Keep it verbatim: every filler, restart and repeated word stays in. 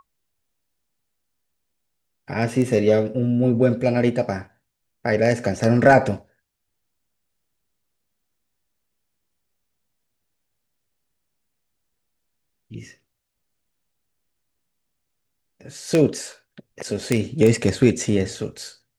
Ah, sí, sería un muy buen plan ahorita para ir a descansar un rato. Y Suits, eso sí, yo es que Suits sí es Suits.